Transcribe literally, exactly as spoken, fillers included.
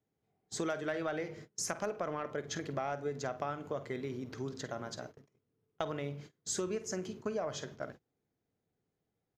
सोलह जुलाई वाले सफल परमाणु परीक्षण के बाद वे जापान को अकेले ही धूल चटाना चाहते थे। अब उन्हें सोवियत संघ की कोई आवश्यकता नहीं।